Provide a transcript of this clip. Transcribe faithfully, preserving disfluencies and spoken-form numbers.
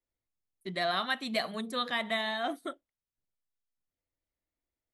Sudah lama tidak muncul kadal.